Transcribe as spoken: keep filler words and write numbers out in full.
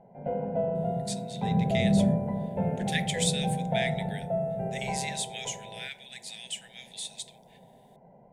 Toxins lead to cancer. Protect yourself with MagnaGrip, the easiest, most reliable exhaust removal system.